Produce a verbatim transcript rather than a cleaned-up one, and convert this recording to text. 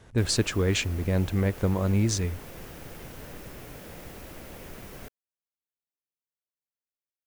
Their situation began to make them uneasy.